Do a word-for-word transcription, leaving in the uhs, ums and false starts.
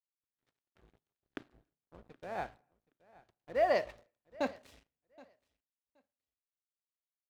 Look at that. I did it. I did it.